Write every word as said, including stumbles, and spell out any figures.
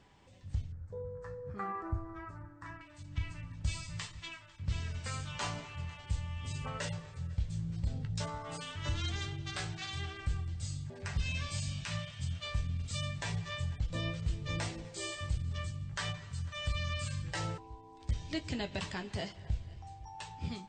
ልክ ነበር ካንተ